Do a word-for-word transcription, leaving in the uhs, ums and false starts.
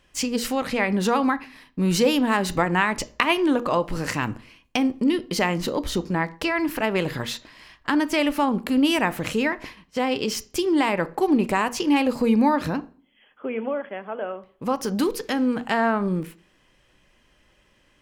Zie is vorig jaar in de zomer Museumhuis Barnaert eindelijk open gegaan. En nu zijn ze op zoek naar kernvrijwilligers. Aan de telefoon Cunera Vergeer. Zij is teamleider communicatie. Een hele goede morgen. Goedemorgen, hallo. Wat doet een um,